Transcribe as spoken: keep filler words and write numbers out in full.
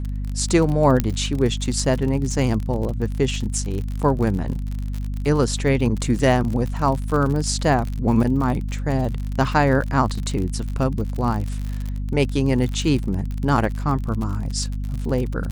Still more did she wish to set an example of efficiency for women, illustrating to them with how firm a step women might tread the higher altitudes of public life, making an achievement, not a compromise, of labor.